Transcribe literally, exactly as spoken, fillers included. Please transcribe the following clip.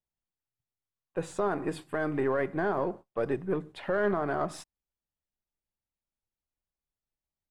The sun is friendly right now, but it will turn on us